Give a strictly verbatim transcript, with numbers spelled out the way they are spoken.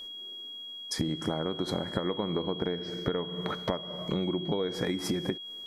Sí, claro, tú sabes que hablo con dos o tres, pero pues para un grupo de seis, siete